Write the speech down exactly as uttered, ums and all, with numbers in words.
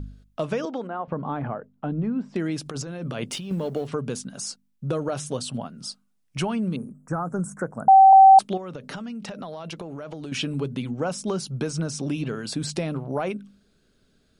Available now from iHeart, a new series presented by T-Mobile for Business, The Restless Ones. Join me, Jonathan Strickland, to explore the coming technological revolution with the restless business leaders who stand right